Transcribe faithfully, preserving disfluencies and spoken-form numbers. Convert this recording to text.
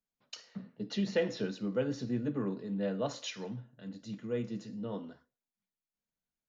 The two censors were relatively liberal in their lustrum and degraded none.